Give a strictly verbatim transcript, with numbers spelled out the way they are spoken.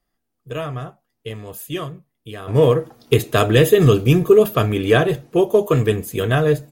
Drama, emoción y amor establecen los vínculos familiares poco convencionales.